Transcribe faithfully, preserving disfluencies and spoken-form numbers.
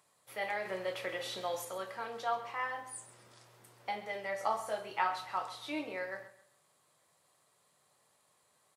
thinner than the traditional silicone gel pads. And then there's also the Ouch Pouch Junior,